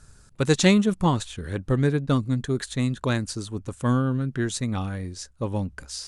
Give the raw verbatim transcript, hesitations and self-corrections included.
But the change of posture had permitted Duncan to exchange glances with the firm and piercing eyes of Uncas.